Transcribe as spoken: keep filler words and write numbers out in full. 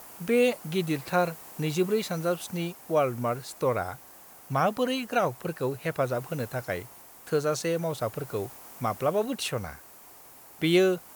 बे गिदिरथार नैजिब्रै सानजाब स्नि वालमार्ट स्ट'रआ माबोरै ग्राहकफोरखौ हेफाजाब होनो थाखाय थोजासे मावसाफोरखौ माब्लाबाबो थिसना, बेयो